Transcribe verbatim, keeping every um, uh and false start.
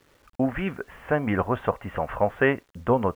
où vivent cinq mille ressortissants français, dont notre